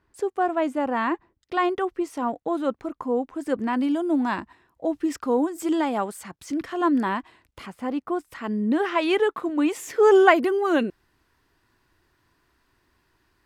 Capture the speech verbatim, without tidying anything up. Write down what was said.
सुपारवाइजारआ client अफिसआव अजदफोरखौ फोजोबनानैल' नङा, अफिसखौ जिल्लायाव साबसिन खालामना थासारिखौ सान्नो हायै रोखोमै सोलायदोंमोन।